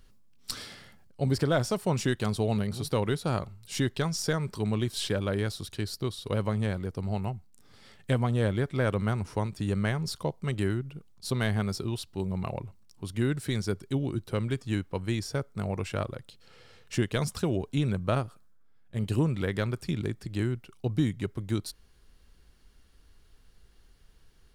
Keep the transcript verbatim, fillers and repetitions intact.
Om vi ska läsa från kyrkans ordning så står det ju så här. Kyrkans centrum och livskälla är Jesus Kristus och evangeliet om honom. Evangeliet leder människan till gemenskap med Gud som är hennes ursprung och mål. Hos Gud finns ett outtömligt djup av vishet, nåd och kärlek. Kyrkans tro innebär en grundläggande tillit till Gud och bygger på Guds